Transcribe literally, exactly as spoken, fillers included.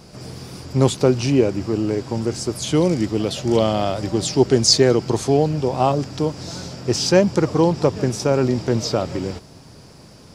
nostalgia di quelle conversazioni, di, quella sua, di quel suo pensiero profondo, alto e sempre pronto a pensare l'impensabile.